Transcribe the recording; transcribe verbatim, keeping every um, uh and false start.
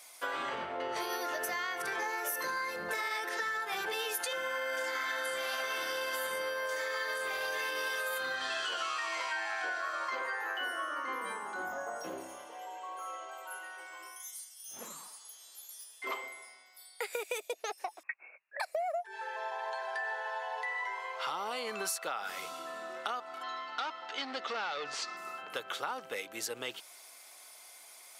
High in the sky, up, up in the clouds, the cloud babies are making